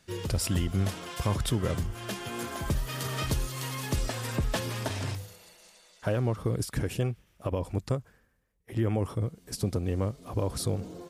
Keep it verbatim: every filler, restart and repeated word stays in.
Das Leben braucht Zugaben. Haya Molcho ist Köchin, aber auch Mutter. Elio Molcho ist Unternehmer, aber auch Sohn.